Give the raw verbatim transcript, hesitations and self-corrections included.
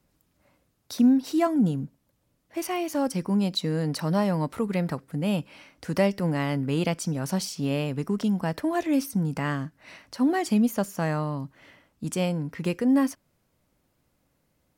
김희영님, 회사에서 제공해준 전화영어 프로그램 덕분에 두 달 동안 매일 아침 여섯 시에 외국인과 통화를 했습니다. 정말 재밌었어요. 이젠 그게 끝나서